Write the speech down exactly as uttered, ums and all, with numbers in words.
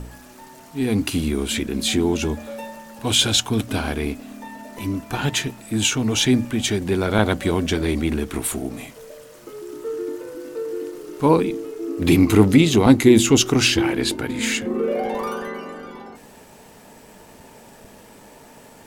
e anch'io, silenzioso, possa ascoltare in pace il suono semplice della rara pioggia dai mille profumi. Poi, d'improvviso, anche il suo scrosciare sparisce.